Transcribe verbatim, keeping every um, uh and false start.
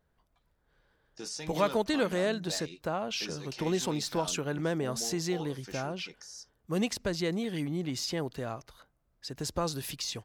Pour raconter le réel de cette tâche, retourner son histoire sur elle-même et en saisir l'héritage, Monique Spaziani réunit les siens au théâtre, cet espace de fiction.